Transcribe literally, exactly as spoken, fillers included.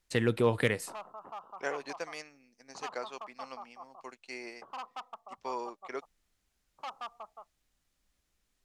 hacer lo que vos querés. Claro, yo también en ese caso opino lo mismo porque, tipo, creo